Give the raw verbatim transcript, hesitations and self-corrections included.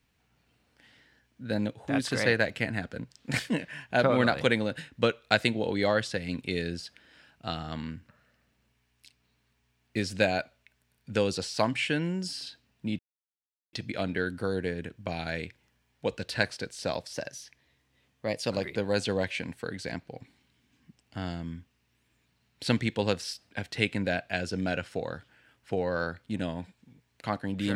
then who's That's to great. say that can't happen? Totally. We're not putting a but I think what we are saying is, um, is that those assumptions need to be undergirded by what the text itself says, right? So Agreed. Like the resurrection, for example, um, some people have have taken that as a metaphor for, you know, conquering demons